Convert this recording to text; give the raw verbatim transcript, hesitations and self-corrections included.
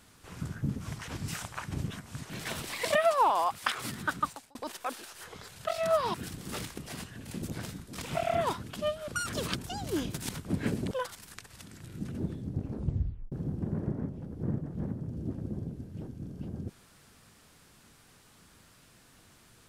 Bra! Bra! Bra! Kitty!